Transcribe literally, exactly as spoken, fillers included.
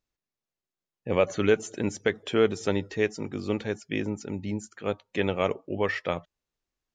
Er war zuletzt Inspekteur des Sanitäts- und Gesundheitswesens im Dienstgrad Generaloberst.